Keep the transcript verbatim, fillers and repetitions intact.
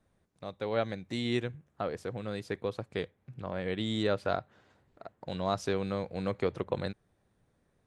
No te voy a mentir, a veces uno dice cosas que no debería, o sea, uno hace uno, uno que otro comentario